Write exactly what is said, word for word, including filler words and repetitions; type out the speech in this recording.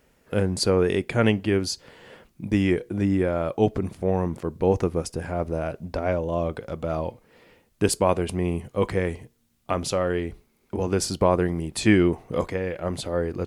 And so it kind of gives the the uh, open forum for both of us to have that dialogue about, this bothers me. Okay, I'm sorry. Well, this is bothering me too. Okay, I'm sorry. Let's